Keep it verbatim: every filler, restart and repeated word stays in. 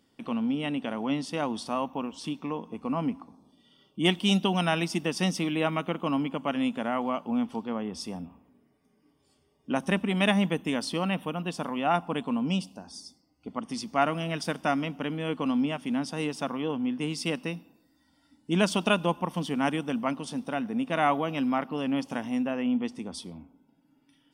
economía nicaragüense ajustado por ciclo económico. Y el quinto, un análisis de sensibilidad macroeconómica para Nicaragua, un enfoque bayesiano. Las tres primeras investigaciones fueron desarrolladas por economistas que participaron en el certamen Premio de Economía, Finanzas y Desarrollo dos mil diecisiete y las otras dos por funcionarios del Banco Central de Nicaragua en el marco de nuestra agenda de investigación.